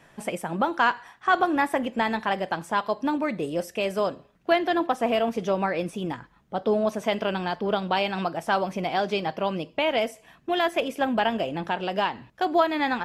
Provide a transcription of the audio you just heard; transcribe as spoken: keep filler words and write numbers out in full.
sa isang bangka habang nasa gitna ng karagatang sakop ng Bordeos, Quezon. Kwento ng pasaherong si Jomar Encina, patungo sa sentro ng naturang bayan ng mag-asawang sina Elgin at Romnick Perez mula sa islang barangay ng Carlagan. Kabuuan na ng